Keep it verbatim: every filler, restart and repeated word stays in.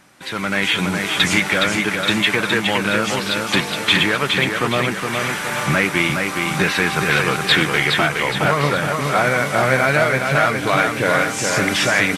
Determination to keep going. Did, didn't you get a bit more nervous? Did, did you ever think for a moment, maybe this is a bit of a too big a battle? Well, I, I mean, I know it sounds like uh, insane.